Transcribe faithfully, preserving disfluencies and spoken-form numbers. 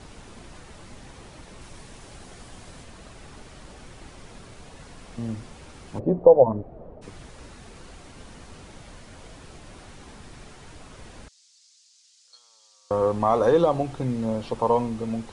مم. اكيد طبعا. مع العيلة ممكن شطرنج، ممكن